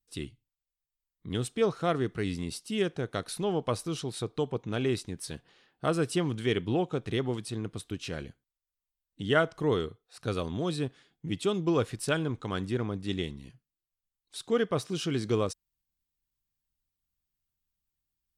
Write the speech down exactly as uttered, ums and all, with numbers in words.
Не успел Харви произнести это, как снова послышался топот на лестнице, а затем в дверь блока требовательно постучали. «Я открою», — сказал Мози, ведь он был официальным командиром отделения. Вскоре послышались голоса.